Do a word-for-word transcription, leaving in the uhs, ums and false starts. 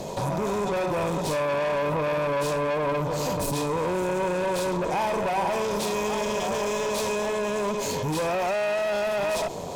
أربعين